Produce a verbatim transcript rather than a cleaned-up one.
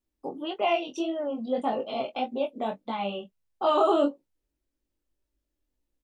Cũng biết đấy chứ, chưa thấy em, em biết đợt này. Ừ.